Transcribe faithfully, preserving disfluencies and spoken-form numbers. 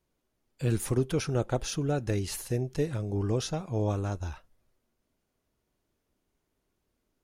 El fruto es una cápsula dehiscente angulosa o alada.